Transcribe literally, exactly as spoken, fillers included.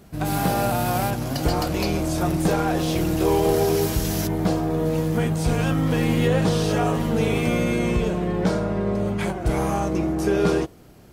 爱把你藏在心中，每天每夜想你。